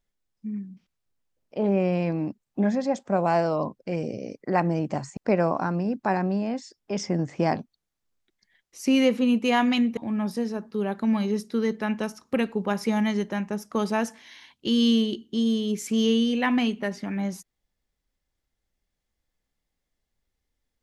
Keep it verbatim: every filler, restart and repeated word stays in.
Mm. Eh, no sé si has probado eh, la meditación, pero a mí, para mí es esencial. Sí, definitivamente uno se satura, como dices tú, de tantas preocupaciones, de tantas cosas, y, y sí, la meditación es